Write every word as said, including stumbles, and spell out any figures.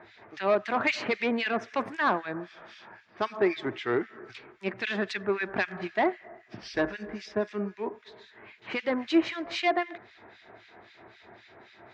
to trochę siebie nie rozpoznałem. Some things were true. Niektóre rzeczy były prawdziwe. seventy-seven books. siedemdziesiąt siedem